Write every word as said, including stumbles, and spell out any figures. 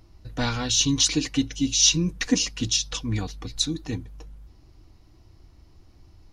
байгаа шинэчлэл гэдгийг шинэтгэл гэж томьёолбол зүйтэй мэт.